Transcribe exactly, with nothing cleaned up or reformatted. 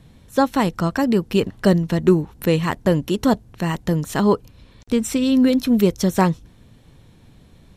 do phải có các điều kiện cần và đủ về hạ tầng kỹ thuật và hạ tầng xã hội. Tiến sĩ Nguyễn Trung Việt cho rằng